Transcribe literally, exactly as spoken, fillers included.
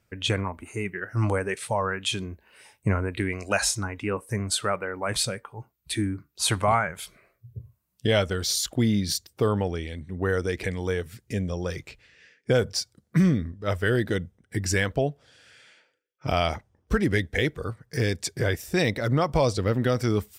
general behavior and where they forage, and, you know, they're doing less than ideal things throughout their life cycle to survive. Yeah, they're squeezed thermally and where they can live in the lake. That's a very good example. Uh, pretty big paper. It, I think, I'm not positive. I haven't gone through the